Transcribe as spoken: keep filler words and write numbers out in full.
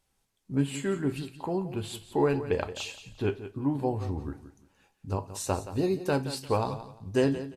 Monsieur le vicomte de Spoelberch de Louvenjoul, dans sa véritable histoire, d'El